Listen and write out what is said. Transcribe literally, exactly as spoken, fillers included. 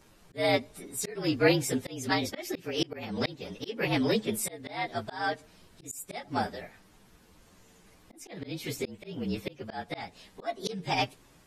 that certainly brings some things to mind, especially for Abraham Lincoln. Abraham Lincoln said that about his stepmother. That's kind of an interesting thing when you think about that. What impact